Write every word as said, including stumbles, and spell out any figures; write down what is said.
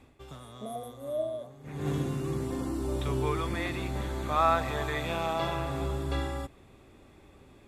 तो बोलो मेरी पायलिया।